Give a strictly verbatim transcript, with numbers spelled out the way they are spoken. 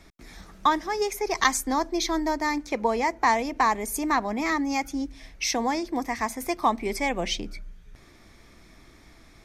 آنها یک سری اسناد نشان دادند که باید برای بررسی موانع امنیتی شما یک متخصص کامپیوتر باشید.